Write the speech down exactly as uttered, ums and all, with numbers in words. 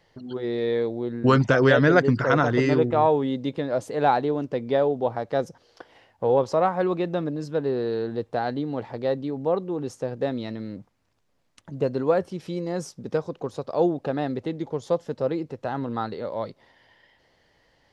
و... وانت والحاجات ويعمل لك اللي انت امتحان تاخد عليه بالك، و... اه ويديك اسئله عليه وانت تجاوب وهكذا. هو بصراحه حلو جدا بالنسبه لل- للتعليم والحاجات دي، وبرضه الاستخدام يعني. ده دلوقتي في ناس بتاخد كورسات او كمان بتدي كورسات في طريقه التعامل مع الاي اي.